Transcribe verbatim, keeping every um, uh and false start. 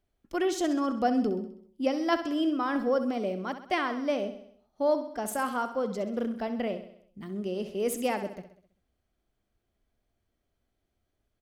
ಪುರುಷನ್ನೋರು ಬಂದು ಎಲ್ಲ ಕ್ಲೀನ್ ಮಾಡ್ ಹೋದ್ಮೇಲೆ ಮತ್ತೆ ಅಲ್ಲೇ ಹೋಗ್ ಕಸ ಹಾಕೋ ಜನ್ರನ್ ಕಂಡ್ರೆ ನಂಗೆ ಹೇಸ್ಗೆ ಆಗತ್ತೆ.